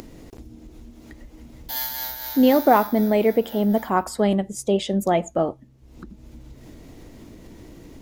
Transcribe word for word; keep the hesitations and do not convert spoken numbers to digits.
Neil Brockman later became the coxswain of the station's lifeboat.